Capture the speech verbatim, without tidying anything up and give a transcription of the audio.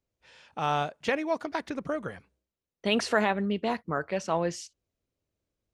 Uh, Jenny, welcome back to the program. Thanks for having me back, Marcus. Always